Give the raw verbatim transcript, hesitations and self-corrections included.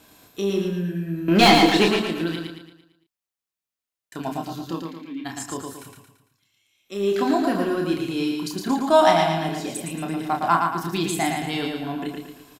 E niente, praticamente ve lo dico. Insomma, ho fatto tutto nascosto. E comunque volevo dire che questo trucco è una richiesta che mi avete fatto. Ah, questo qui è sempre un ombre